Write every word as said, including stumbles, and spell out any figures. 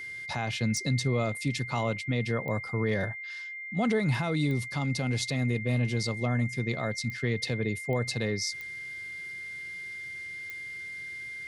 passions into a future college major or career. I'm wondering how you've come to understand the advantages of learning through the arts and creativity for today's